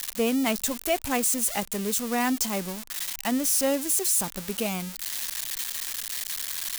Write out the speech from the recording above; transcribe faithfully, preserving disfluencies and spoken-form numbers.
Then they took their places at the little round table, and the service of supper began.